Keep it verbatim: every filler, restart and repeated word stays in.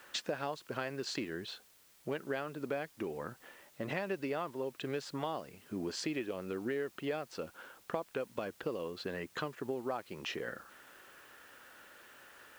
the house behind the cedars, went round to the back door, and handed the envelope to Miss Molly, who was seated on the rear piazza, propped up by pillows in a comfortable rocking chair.